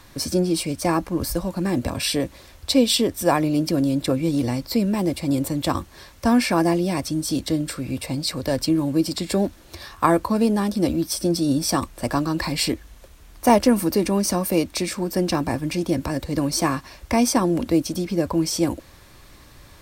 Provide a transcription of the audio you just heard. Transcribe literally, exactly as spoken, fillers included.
首席经济学家布鲁斯·霍克曼表示，这是自二零零九年九月以来最慢的全年增长。当时澳大利亚经济正处于全球的金融危机之中，而 COVID 十九 的预期经济影响才刚刚开始。在政府最终消费支出增长 百分之一点八 的推动下，该项目对 G D P 的贡献